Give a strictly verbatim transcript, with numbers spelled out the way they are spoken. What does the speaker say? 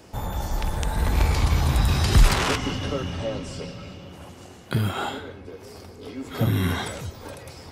Kurt Hansen. You've come